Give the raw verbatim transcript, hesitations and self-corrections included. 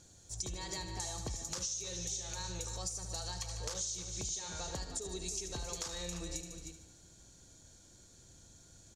ندم پیام مشکل میشم، میخواستم فقط باشی پیشم، فقط تو بودی که برام مهم بودی.